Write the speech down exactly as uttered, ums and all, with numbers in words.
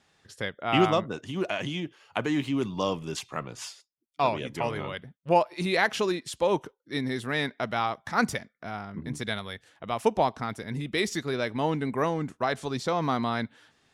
Mixtape. Um, he would love that. He would. Uh, he. I bet you he would love this premise. Oh, he totally would. Well, he actually spoke in his rant about content, um, mm-hmm. incidentally, about football content. And he basically like moaned and groaned, rightfully so in my mind,